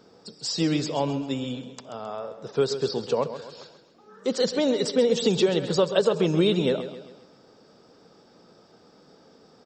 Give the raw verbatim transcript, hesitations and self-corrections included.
series on the uh, the first epistle of John. It's it's been it's been an interesting journey because I've, as I've been reading it,